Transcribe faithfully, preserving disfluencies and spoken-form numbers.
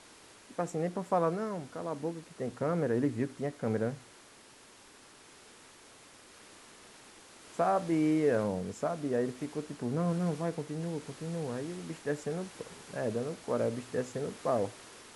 Tipo assim, nem pra falar, não, cala a boca que tem câmera. Ele viu que tinha câmera, né? Sabia, homem, sabia. Aí ele ficou tipo, não, não, vai, continua, continua. Aí o bicho descendo, é, dando fora, aí o bicho descendo o pau.